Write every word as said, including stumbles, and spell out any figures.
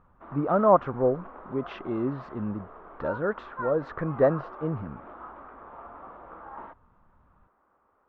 The unutterable, which is in the desert, was condensed in him.